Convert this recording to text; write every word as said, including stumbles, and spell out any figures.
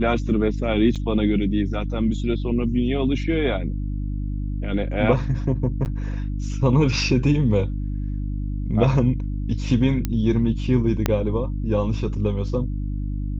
ilaçtır vesaire hiç bana göre değil. Zaten bir süre sonra bünye alışıyor yani. Yani eğer Sana bir şey diyeyim mi? ha, Ben iki bin yirmi iki yılıydı galiba. Yanlış hatırlamıyorsam.